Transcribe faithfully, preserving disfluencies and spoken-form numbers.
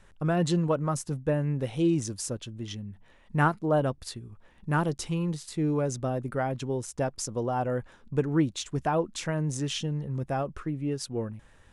Imagine what must have been the haze of such a vision, not led up to, not attained to as by the gradual steps of a ladder, but reached without transition and without previous warning.